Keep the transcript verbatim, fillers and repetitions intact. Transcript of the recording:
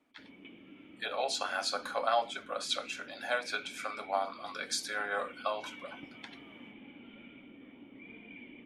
It also has a coalgebra structure inherited from the one on the exterior algebra.